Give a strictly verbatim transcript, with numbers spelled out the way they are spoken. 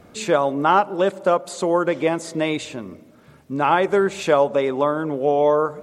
shall not lift up sword against nation, neither shall they learn war